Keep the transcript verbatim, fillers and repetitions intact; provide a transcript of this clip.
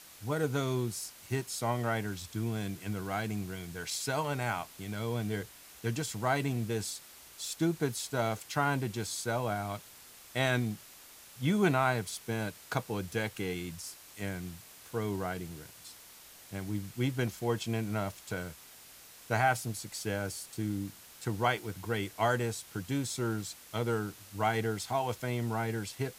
what are those hit songwriters doing in the writing room? They're selling out, you know, and they're they're just writing this stupid stuff, trying to just sell out. And you and I have spent a couple of decades in pro writing rooms, and we've we've been fortunate enough to to have some success, to to write with great artists, producers, other writers, Hall of Fame writers, hit